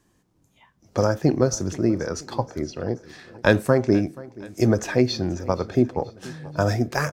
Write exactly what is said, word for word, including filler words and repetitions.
But I think most of us leave it as copies, right? And frankly, imitations of other people. And I think that